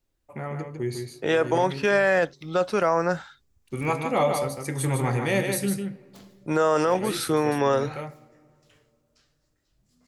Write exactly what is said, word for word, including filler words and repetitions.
nela depois. E é bom que é tudo natural, né? Tudo natural, sabe? Você costuma tomar remédio, assim? Não, não costumo, mano. Suplementar?